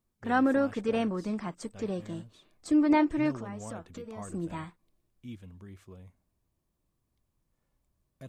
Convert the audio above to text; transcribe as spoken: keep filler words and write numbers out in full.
그러므로 그들의 모든 가축들에게 충분한 풀을 구할 수 없게 되었습니다.